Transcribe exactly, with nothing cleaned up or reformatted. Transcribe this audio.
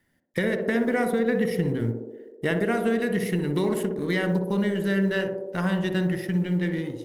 Evet, ben biraz öyle düşündüm. Yani biraz öyle düşündüm. Doğrusu yani bu konu üzerinde daha önceden düşündüğümde bir